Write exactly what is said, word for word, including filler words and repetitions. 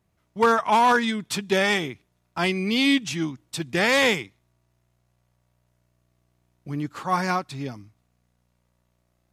Where are you today? I need you today. When you cry out to him,